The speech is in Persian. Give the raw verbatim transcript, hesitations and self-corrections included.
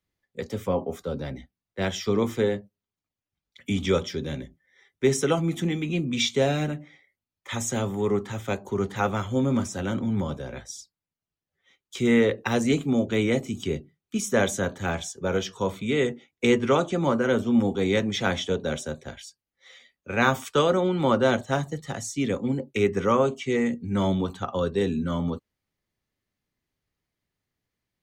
اتفاق افتادنه، در شرف ایجاد شدنه. به اصطلاح میتونیم بگیم بیشتر تصور و تفکر و توهم مثلا اون مادر است که از یک موقعیتی که بیست درصد ترس براش کافیه، ادراک مادر از اون موقعیت میشه هشتاد درصد ترس. رفتار اون مادر تحت تأثیر اون ادراک نامتعادل نامت